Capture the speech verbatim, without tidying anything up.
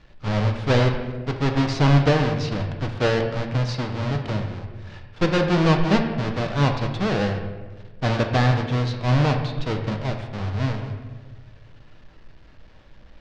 I'm afraid it will be some days yet before I can see him again, for they do not let me go out at all, and the bandages are not taken off my name.